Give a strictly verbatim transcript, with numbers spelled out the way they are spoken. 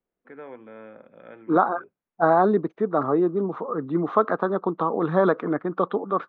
كده والّا أقل من لأ، كده؟ أقل بكتير، ده هي دي المف دي مفاجأة تانية كنت هاقولها لك، إنك أنت تقدر